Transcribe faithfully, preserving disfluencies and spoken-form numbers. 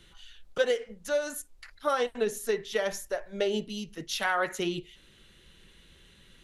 but it does kind of suggest that maybe the charity